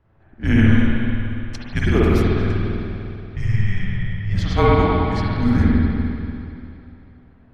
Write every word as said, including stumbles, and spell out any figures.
Eh, ¿Qué te lo transmite? Eh, y eso es algo que se puede